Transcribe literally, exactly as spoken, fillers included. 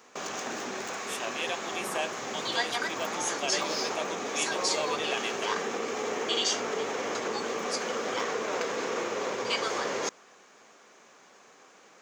Xabier Amunizak ondo deskribatu du garai horretako mugimendua bere lanetan.